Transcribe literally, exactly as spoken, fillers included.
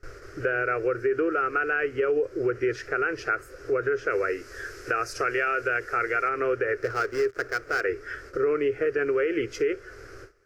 د راغورځېدو له امله یو اووه دېرش کلن شخص وژل شوی. د استرالیا د کارګرانو د اتحادیې سکرتر رونی هیډن ویلي چې